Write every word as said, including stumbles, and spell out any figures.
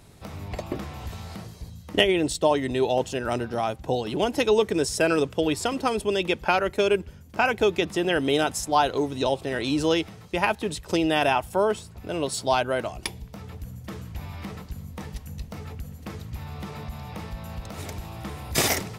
Now you're going to install your new alternator underdrive pulley. You want to take a look in the center of the pulley. Sometimes when they get powder coated, powder coat gets in there and may not slide over the alternator easily. If you have to, just clean that out first, then it'll slide right on.